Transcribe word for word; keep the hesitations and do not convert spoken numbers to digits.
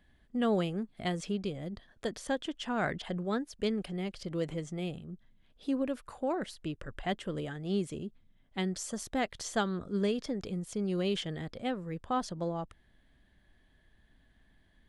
Knowing, as he did, that such a charge had once been connected with his name, he would of course be perpetually uneasy, and suspect some latent insinuation at every possible opportunity.